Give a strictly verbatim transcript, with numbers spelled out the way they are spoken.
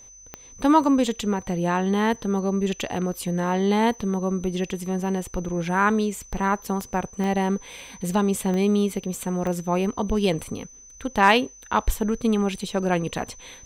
To mogą być rzeczy materialne, to mogą być rzeczy emocjonalne, to mogą być rzeczy związane z podróżami, z pracą, z partnerem, z Wami samymi, z jakimś samorozwojem, obojętnie. Tutaj absolutnie nie możecie się ograniczać.